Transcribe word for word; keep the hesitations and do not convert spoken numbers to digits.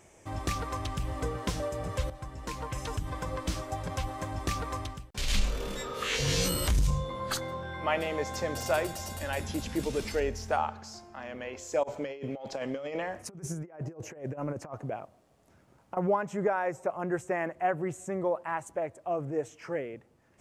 My name is Tim Sykes, and I teach people to trade stocks. I am a self-made multimillionaire. So this is the ideal trade that I'm going to talk about. I want you guys to understand every single aspect of this trade.